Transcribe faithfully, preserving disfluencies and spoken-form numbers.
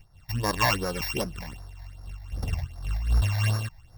la raya de siempre.